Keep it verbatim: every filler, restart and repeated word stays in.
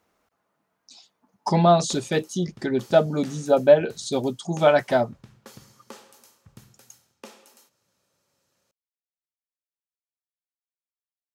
Comment se fait-il que le tableau d'Isabelle se retrouve à la cave?